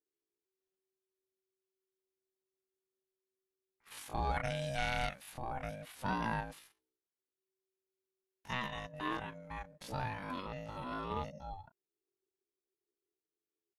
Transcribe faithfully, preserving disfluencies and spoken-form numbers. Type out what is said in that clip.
forty-eight forty-five. And another mid player on the